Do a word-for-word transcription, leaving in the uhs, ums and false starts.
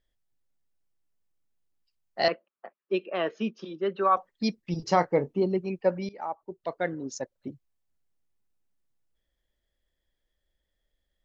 एक, एक ऐसी चीज है जो आपकी पीछा करती है लेकिन कभी आपको पकड़ नहीं सकती।